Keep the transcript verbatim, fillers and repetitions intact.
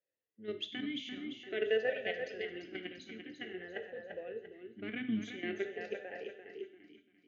No obstant això, per desavinences amb la Federació Catalana de Futbol, va renunciar a participar-hi.